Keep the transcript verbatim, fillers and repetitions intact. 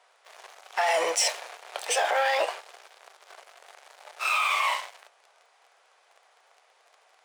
And is that right?